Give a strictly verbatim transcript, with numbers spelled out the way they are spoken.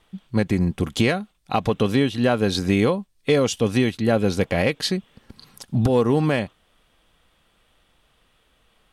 με την Τουρκία από το δύο χιλιάδες δύο έως το δύο χιλιάδες δεκαέξι. Μπορούμε